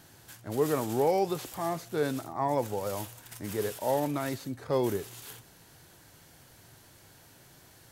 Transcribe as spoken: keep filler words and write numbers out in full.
And we're going to roll this pasta in olive oil and get it all nice and coated.